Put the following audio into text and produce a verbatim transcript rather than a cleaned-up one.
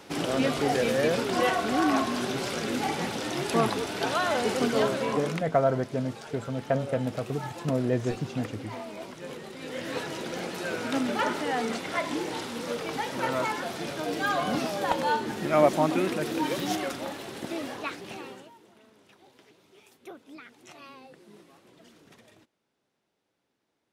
Ne kadar beklemek istiyorsan o kendi kendine takılıp bütün o lezzeti içine çekiyor. Et on va prendre toute la crème. Toute la crème.